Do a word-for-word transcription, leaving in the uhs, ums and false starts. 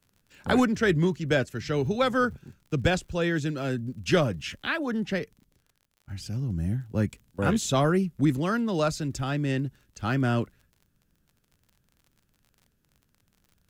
Right. I wouldn't trade Mookie Betts for show. Whoever the best players in uh, Judge, I wouldn't trade Marcelo Mayer. Like, right. I'm sorry. We've learned the lesson time in, time out.